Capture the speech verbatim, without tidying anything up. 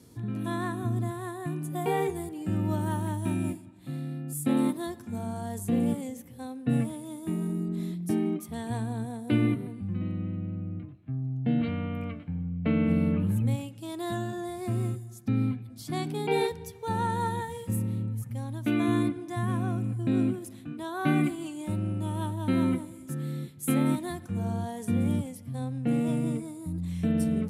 Proud I'm telling you why Santa Claus is coming to town. He's making a list and checking it twice. He's gonna find out who's naughty and nice. Santa Claus is coming to